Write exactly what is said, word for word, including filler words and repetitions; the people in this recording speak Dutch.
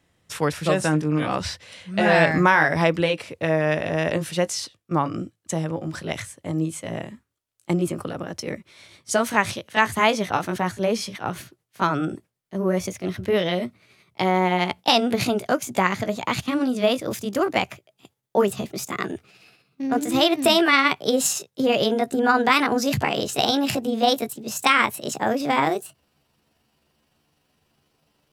voor het verzet aan het doen was. Maar, uh, maar hij bleek uh, een verzetsman te hebben omgelegd en niet, uh, en niet een collaborateur. Dus dan vraag je, vraagt hij zich af en vraagt de lezer zich af van hoe heeft dit kunnen gebeuren? Uh, en begint ook te dagen dat je eigenlijk helemaal niet weet of die Thorbecke ooit heeft bestaan. Want het hele thema is hierin dat die man bijna onzichtbaar is. De enige die weet dat hij bestaat is Oswald.